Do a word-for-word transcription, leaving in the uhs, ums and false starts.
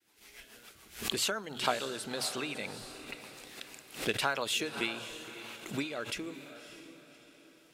The sermon title is misleading. The title should be, We Are Too